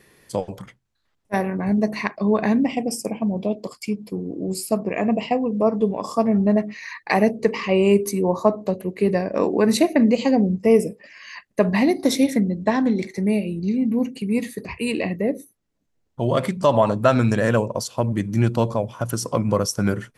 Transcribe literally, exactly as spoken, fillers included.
صبر. فعلا عندك حق، هو أهم حاجة الصراحة موضوع التخطيط و- والصبر. أنا بحاول برضو مؤخرا إن أنا أرتب حياتي وأخطط وكده، وأنا شايفة إن دي حاجة ممتازة. طب هل أنت شايف إن الدعم الاجتماعي ليه دور كبير في تحقيق الأهداف؟ هو اكيد طبعا الدعم من العيله والاصحاب بيديني طاقه وحافز اكبر استمر.